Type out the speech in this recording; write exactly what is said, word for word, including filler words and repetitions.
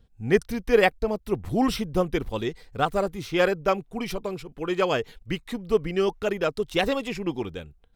নেতৃত্বের একটামাত্র ভুল সিদ্ধান্তের ফলে রাতারাতি শেয়ারের দাম কুড়ি শতাংশ পড়ে যাওয়ায় বিক্ষুব্ধ বিনিয়োগকারীরা তো চেঁচামেচি শুরু করে দেন।